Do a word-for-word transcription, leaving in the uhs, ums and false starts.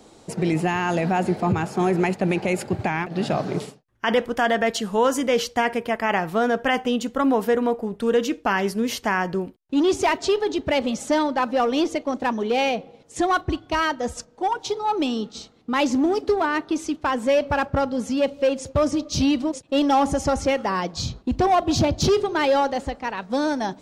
Sensibilizar, levar as informações, mas também quer escutar dos jovens. A deputada Beth Rose destaca que a caravana pretende promover uma cultura de paz no Estado. Iniciativas de prevenção da violência contra a mulher são aplicadas continuamente, mas muito há que se fazer para produzir efeitos positivos em nossa sociedade. Então, o objetivo maior dessa caravana